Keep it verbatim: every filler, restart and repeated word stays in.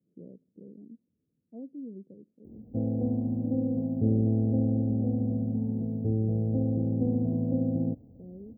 your experience. I would be really great for you.